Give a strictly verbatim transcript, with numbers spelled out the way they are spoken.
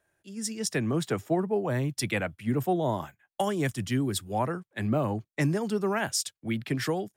Easiest and most affordable way to get a beautiful lawn. All you have to do is water and mow, and they'll do the rest. Weed control,